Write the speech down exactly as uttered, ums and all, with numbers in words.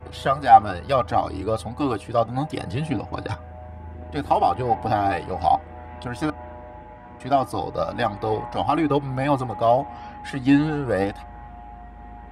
商家们要找一个从各个渠道都能点进去的货架，这个淘宝就不太友好。就是现在渠道走的量都转化率都没有这么高，是因为